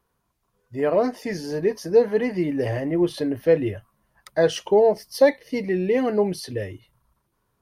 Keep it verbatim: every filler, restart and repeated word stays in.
Diɣen tizlit d abrid yelhan i usenfali, acku tettak tilelli n umeslay.